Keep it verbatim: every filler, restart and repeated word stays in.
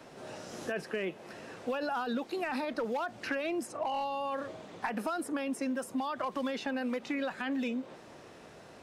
That's great. Well, uh, looking ahead, what trends or advancements in the smart automation and material handling